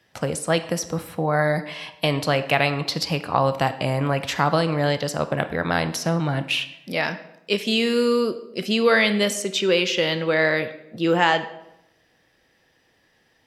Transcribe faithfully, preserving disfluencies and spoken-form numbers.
place like this before, and like getting to take all of that in, like traveling really does open up your mind so much. Yeah. If you if you were in this situation where you had